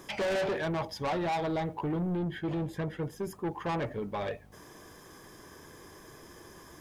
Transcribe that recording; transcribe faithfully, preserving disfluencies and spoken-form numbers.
steuerte er noch zwei Jahre lang Kolumnen für den San Francisco Chronicle bei.